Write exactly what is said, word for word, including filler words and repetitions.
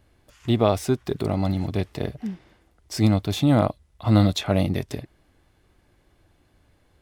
リバースってドラマにも出て、うん、次の年には花の千晴れに出て、